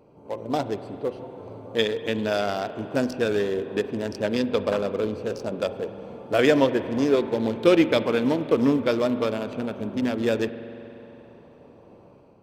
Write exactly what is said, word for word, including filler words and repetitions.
por demás de exitoso, eh, en la instancia de, de financiamiento para la provincia de Santa Fe. La habíamos definido como histórica por el monto, nunca el Banco de la Nación Argentina había de